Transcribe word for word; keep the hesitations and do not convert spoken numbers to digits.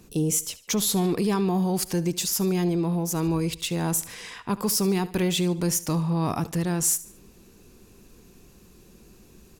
ísť. Čo som ja mohol vtedy, čo som ja nemohol za mojich čias, ako som ja prežil bez toho a teraz